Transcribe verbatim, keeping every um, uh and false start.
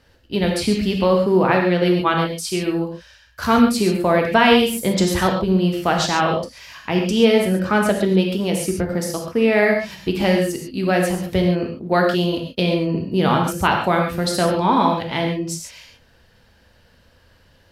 you know, two people who I really wanted to come to for advice and just helping me flesh out ideas and the concept of making it super crystal clear, because you guys have been working in, you know, on this platform for so long, and